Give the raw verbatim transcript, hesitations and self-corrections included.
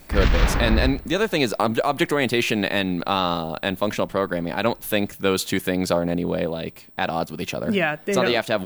code base. And and the other thing is ob- object orientation and uh, and functional programming. I don't think those two things are in any way like at odds with each other. Yeah, it's not that you have to have